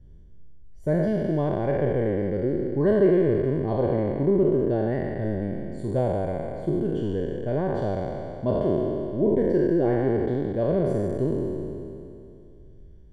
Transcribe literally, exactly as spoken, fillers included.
சஞ்சீவ்குமார் அறக்கட்டளை குழந்தைகள் மற்றும் அவர்களின் குடும்பத்திற்கான கல்வி, சுகாதாரம், சுற்றுச்சூழல், கலாச்சாரம் மற்றும் ஊட்டச்சத்து ஆகியவற்றில் கவனம் செலுத்தும்